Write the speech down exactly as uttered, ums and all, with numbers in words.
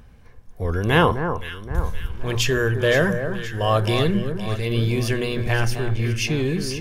Order now. now, now, now. Once you're there, log in with any username, password you choose.